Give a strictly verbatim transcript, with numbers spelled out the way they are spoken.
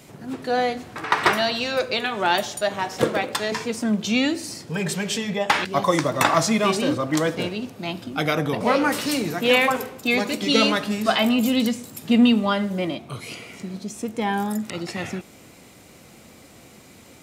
I'm good. I know you're in a rush, but have some breakfast. Here's some juice. Links, make sure you get. Yes. I'll call you back. I'll, I'll see you downstairs. Baby, I'll be right there. Baby, thank you. I gotta go. Okay. Where are my keys? I Here, can't find here's my, the keys. You got my keys? But I need you to just give me one minute. Okay. So you just sit down. I just have some.